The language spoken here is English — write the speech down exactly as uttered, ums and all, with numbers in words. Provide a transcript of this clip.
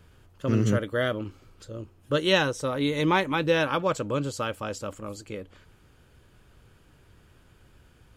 come mm-hmm. and try to grab them. So, but yeah, so and my my dad, I watched a bunch of sci-fi stuff when I was a kid.